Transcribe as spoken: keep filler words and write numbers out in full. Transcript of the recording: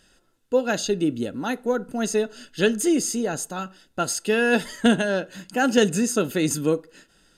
pour acheter des billets. mike ward point c a. Je le dis ici à cette heure parce que quand je le dis sur Facebook,